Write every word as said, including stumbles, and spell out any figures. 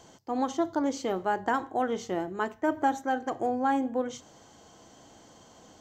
tomosha qilishi va dam olishi, maktab darslarida onlayn bo'lishi